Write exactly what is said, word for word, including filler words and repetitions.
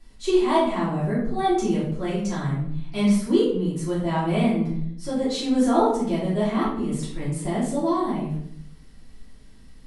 She had, however, plenty of playtime and sweetmeats without end, so that she was altogether the happiest princess alive.